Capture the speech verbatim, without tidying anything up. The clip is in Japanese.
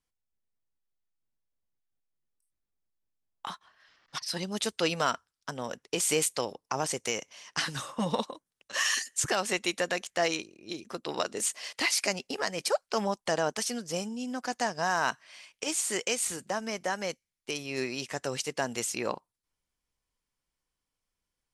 あ、まあそれもちょっと今、あの、エスエス と合わせて、あの使わせていただきたい言葉です。確かに今ね、ちょっと思ったら私の前任の方が エスエス ダメダメっていう言い方をしてたんですよ。